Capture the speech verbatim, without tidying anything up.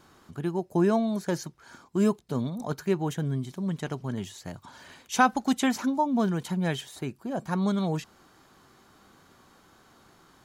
그리고 고용세습 의혹 등 어떻게 보셨는지도 문자로 보내주세요. 샤프 구칠삼공번으로 참여하실 수 있고요. 단문은 오십